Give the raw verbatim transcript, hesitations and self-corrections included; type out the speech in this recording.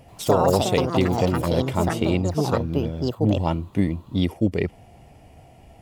stor årsag, det er jo den øh, karantæne, som øh, Wuhan-byen i Hubei